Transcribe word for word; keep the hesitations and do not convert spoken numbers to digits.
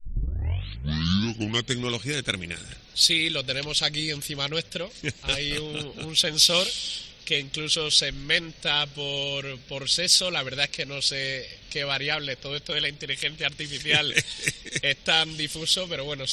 Con una tecnología determinada. Sí, lo tenemos aquí encima nuestro. Hay un, un sensor que incluso segmenta por, por sexo. La verdad es que no sé qué variables, todo esto de la inteligencia artificial es tan difuso, pero bueno,